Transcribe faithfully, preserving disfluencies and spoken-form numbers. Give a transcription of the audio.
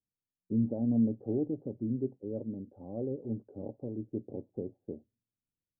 In seiner Methode verbindet er mentale und körperliche Prozesse.